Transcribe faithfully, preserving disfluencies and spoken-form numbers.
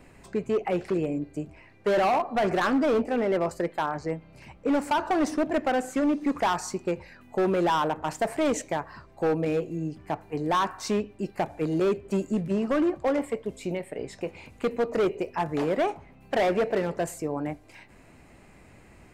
ai clienti, però Valgrande entra nelle vostre case e lo fa con le sue preparazioni più classiche, come la, la pasta fresca, come i cappellacci, i cappelletti, i bigoli o le fettuccine fresche, che potrete avere previa prenotazione.